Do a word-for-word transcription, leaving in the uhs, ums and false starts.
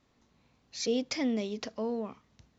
She turned it over.